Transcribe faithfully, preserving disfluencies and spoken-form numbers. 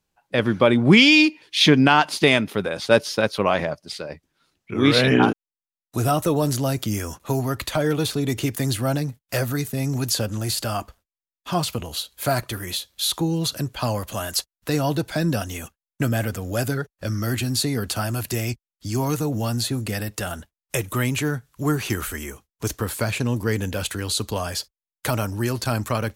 everybody. We should not stand for this. That's that's what I have to say. We should not. Without the ones like you, who work tirelessly to keep things running, everything would suddenly stop. Hospitals, factories, schools, and power plants, they all depend on you. No matter the weather, emergency, or time of day, you're the ones who get it done. At Grainger, we're here for you with professional-grade industrial supplies. Count on real-time product